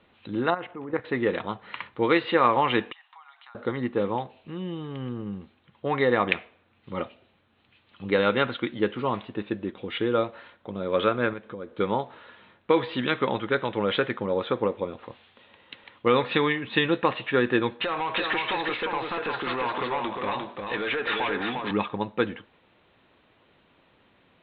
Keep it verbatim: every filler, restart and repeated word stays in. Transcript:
Là, je peux vous dire que c'est galère. Hein. Pour réussir à ranger pile poil le cadre comme il était avant, hmm, on galère bien. Voilà. On galère bien parce qu'il y a toujours un petit effet de décroché là, qu'on n'arrivera jamais à mettre correctement. Pas aussi bien qu'en tout cas quand on l'achète et qu'on la reçoit pour la première fois. Voilà, donc c'est une autre particularité. Donc clairement, qu'est-ce que je pense de cette enceinte? Est-ce que je vous la recommande ou pas? Eh bien, je vais être franc avec vous, je ne vous la recommande pas du tout.